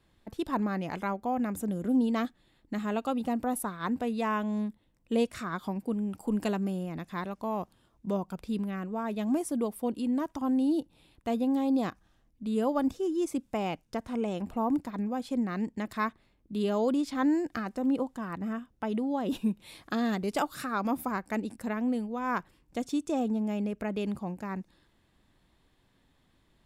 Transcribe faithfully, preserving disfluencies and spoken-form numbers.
ที่ผ่านมาเนี่ยเราก็นำเสนอเรื่องนี้นะนะคะแล้วก็มีการประสานไปยังเลขาของคุณคุณกะละแมนะคะแล้วก็บอกกับทีมงานว่ายังไม่สะดวกโฟนอินนะตอนนี้แต่ยังไงเนี่ยเดี๋ยววันที่ยี่สิบแปดจะแถลงพร้อมกันว่าเช่นนั้นนะคะเดี๋ยวดิฉันอาจจะมีโอกาสนะคะไปด้วยอ่าเดี๋ยวจะเอาข่าวมาฝากกันอีกครั้งนึงว่าจะชี้แจงยังไงในประเด็นของการ